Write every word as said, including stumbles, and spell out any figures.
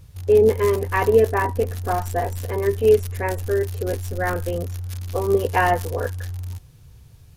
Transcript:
In an adiabatic process, energy is transferred to its surroundings only as work.